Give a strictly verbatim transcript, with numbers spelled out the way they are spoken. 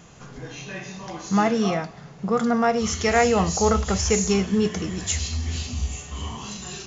мария горномарийский район коротков сергей дмитриевич